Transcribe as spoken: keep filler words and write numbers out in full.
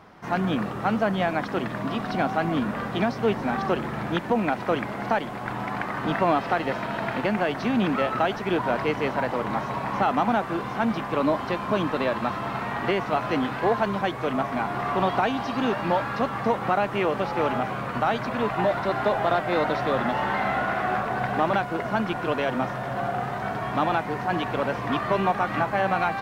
さんにん、タンザニアがひとり、ジブチがさんにん、東ドイツがひとり、日本がひとり、ふたり、日本はふたりです。現在じゅうにんでだいいちグループが形成されております。さあ間もなくさんじゅっキロのチェックポイントであります。レースはすでに後半に入っておりますが、このだいいちグループもちょっとばらけようとしております。だいいちグループもちょっとばらけようとしております。間もなくさんじゅっキロであります。間もなくさんじゅっキロです。日本の中山が